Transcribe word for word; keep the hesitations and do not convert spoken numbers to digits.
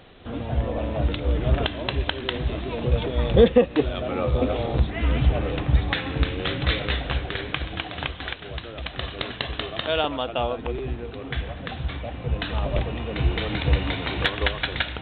Eh l'ha ammazzato un po' di